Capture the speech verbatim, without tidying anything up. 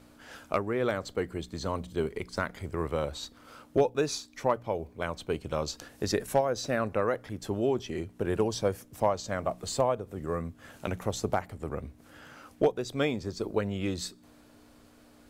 A rear loudspeaker is designed to do exactly the reverse. What this tripole loudspeaker does is it fires sound directly towards you, but it also fires sound up the side of the room and across the back of the room. What this means is that when you use